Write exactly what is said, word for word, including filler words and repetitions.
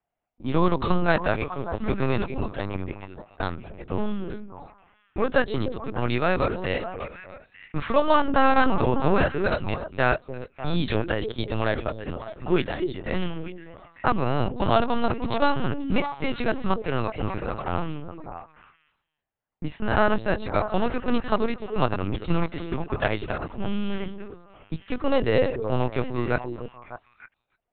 いろいろ考えたあげくごきょくめのこのタイミングなんだけど、俺たちにとってこのリバイバルで、フロムアンダーランドをどうやったらめっちゃいい状態で聴いてもらえるかっていうのがすごい大事で、多分、このアルバムの中で一番メッセージが詰まってるのがこの曲だから、リスナーの人たちがこの曲にたどり着くまでの道のりってすごく大事だなと思って、いっきょくめでこの曲が